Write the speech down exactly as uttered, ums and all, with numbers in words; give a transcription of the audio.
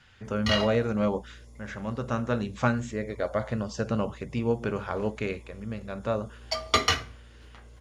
Tobey Maguire de nuevo. Me remonto tanto a la infancia que capaz que no sea tan objetivo, pero es algo que, que a mí me ha encantado.